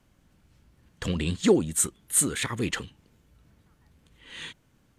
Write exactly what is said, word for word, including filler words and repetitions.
统领又一次自杀未成。